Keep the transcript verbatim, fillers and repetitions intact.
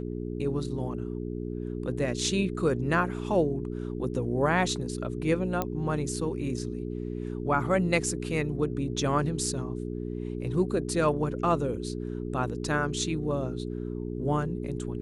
it was Lorna, but that she could not hold with the rashness of giving up money so easily, while her next of kin would be John himself, and who could tell what others by the time she was one and twenty.